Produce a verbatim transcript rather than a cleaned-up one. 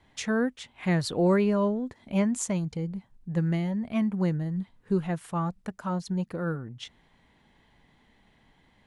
Church has aureoled and sainted the men and women who have fought the cosmic urge.